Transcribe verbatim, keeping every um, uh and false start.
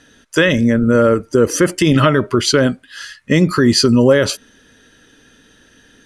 thing. And the, the fifteen hundred percent increase in the last